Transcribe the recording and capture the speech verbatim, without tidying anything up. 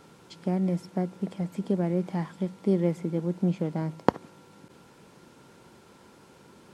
گر نسبت به کسی که برای تحقیق دیر رسیده بود می‌شدند.